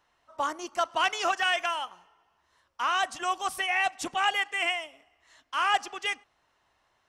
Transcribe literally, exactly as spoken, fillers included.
पानी का पानी हो जाएगा। आज लोगों से ऐब छुपा लेते हैं, आज मुझे